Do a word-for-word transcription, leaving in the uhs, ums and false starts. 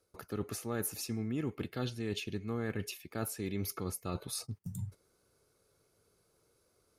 который посылается всему миру при каждой очередной ратификации Римского статуса.